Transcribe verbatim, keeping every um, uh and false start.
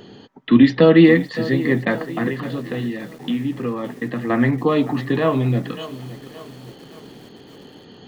Turista horiek zezenketak, harri-jasotzaileak, idi-probak eta flamenkoa ikustera omen datoz.